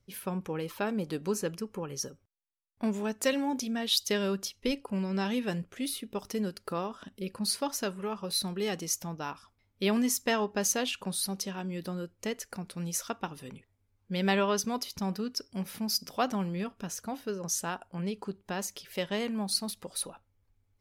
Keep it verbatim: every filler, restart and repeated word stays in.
forme pour les femmes et de beaux abdos pour les hommes. On voit tellement d'images stéréotypées qu'on en arrive à ne plus supporter notre corps et qu'on se force à vouloir ressembler à des standards. Et on espère au passage qu'on se sentira mieux dans notre tête quand on y sera parvenu. Mais malheureusement, tu t'en doutes, on fonce droit dans le mur parce qu'en faisant ça, on n'écoute pas ce qui fait réellement sens pour soi.